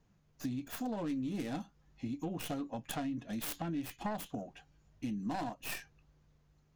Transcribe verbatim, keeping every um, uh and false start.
The following year he also obtained a Spanish passport, in March.